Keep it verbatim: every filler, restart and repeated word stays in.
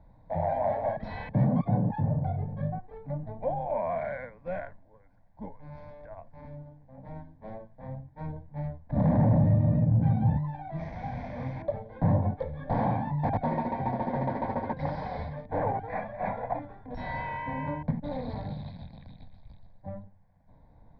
Boy, that was good stuff.